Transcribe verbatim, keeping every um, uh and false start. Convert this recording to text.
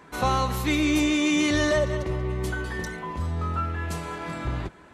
Feel it.